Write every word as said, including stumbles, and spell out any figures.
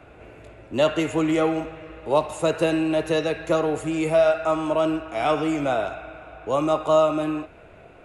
نقف اليوم وقفة نتذكر فيها أمراً عظيماً ومقاماً